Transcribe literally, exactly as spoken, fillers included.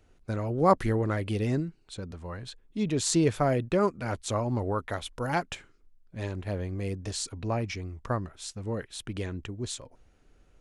"Then I'll whop you when I get in," said the voice. "You just see if I don't, that's all, my workhouse brat." And having made this obliging promise, the voice began to whistle.